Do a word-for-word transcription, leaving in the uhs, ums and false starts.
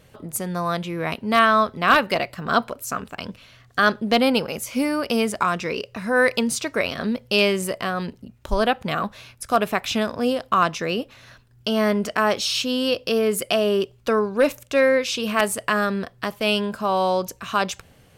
It's in the laundry right now. Now I've got to come up with something. Um, but anyways, who is Audrey? Her Instagram is, um, pull it up now. It's called Affectionately Audrey. And uh, she is a thrifter. She has um, a thing called Hodge